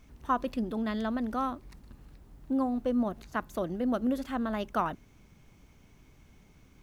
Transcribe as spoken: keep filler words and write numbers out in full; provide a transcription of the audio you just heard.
พอไปถึงตรงนั้นแล้วมันก็งงไปหมดสับสนไปหมดไม่รู้จะทำอะไรก่อน